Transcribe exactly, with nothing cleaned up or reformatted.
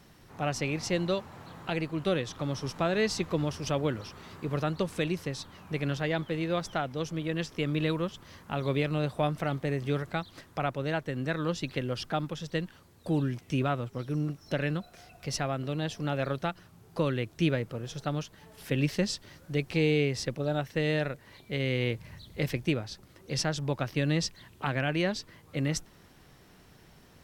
para seguir siendo agricultores como sus padres y como sus abuelos, y por tanto felices de que nos hayan pedido hasta dos millones cien mil euros al gobierno de Juanfran Pérez Llorca para poder atenderlos y que los campos estén cultivados, porque un terreno que se abandona es una derrota colectiva, y por eso estamos felices de que se puedan hacer eh, efectivas esas vocaciones agrarias en este